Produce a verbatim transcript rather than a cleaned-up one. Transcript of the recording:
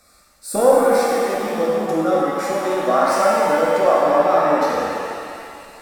સો વર્ષ કે તેથી વધુ જૂના વૃક્ષોને વારસાનો દરજ્જો આપવામાં આવ્યો છે.